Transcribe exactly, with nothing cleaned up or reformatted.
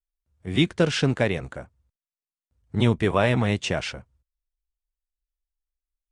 Виктор Шинкаренко. Неупиваемая чаша.